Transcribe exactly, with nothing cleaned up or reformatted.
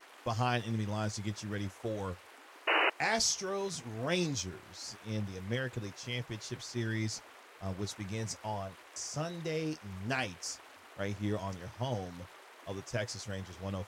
behind enemy lines to get you ready for Astros Rangers in the American League Championship Series, uh, which begins on Sunday night right here on your home of the Texas Rangers, one oh